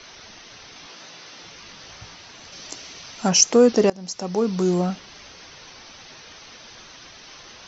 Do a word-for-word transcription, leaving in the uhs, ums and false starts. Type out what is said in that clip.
а что это рядом с тобой было